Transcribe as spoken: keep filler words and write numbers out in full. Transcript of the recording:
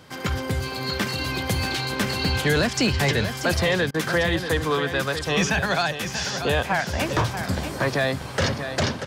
You're a lefty, Hayden. Left-handed. The creative people are with their left hand. Is that right? Is that right? Yeah. Apparently. Apparently. Okay. Okay.